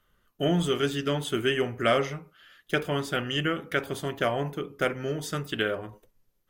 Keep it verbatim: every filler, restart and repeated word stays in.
onze résidence Veillon Plage, quatre-vingt-cinq mille quatre cent quarante Talmont-Saint-Hilaire